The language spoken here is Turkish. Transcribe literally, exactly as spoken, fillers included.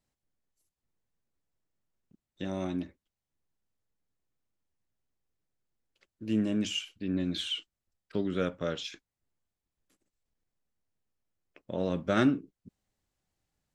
Yani dinlenir, dinlenir. Çok güzel parça. Valla ben